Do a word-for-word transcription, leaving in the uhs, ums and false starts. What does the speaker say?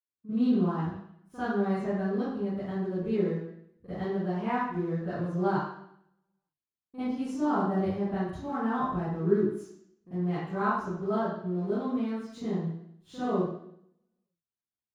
Meanwhile, Sunrise had been looking at the end of the beard, the end of the half-beard that was left, and he saw that it had been torn out by the roots, and that drops of blood from the little man's chin showed